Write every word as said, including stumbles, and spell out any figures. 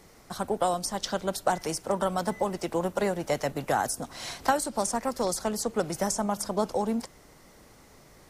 ხაკუკავამ საჩხერლებს პარტიის პროგრამა და პოლიტიკური პრიორიტეტები გააცნო. თავისუფალ საქართველოს ხელისუფლების დასამარცხებლად ორი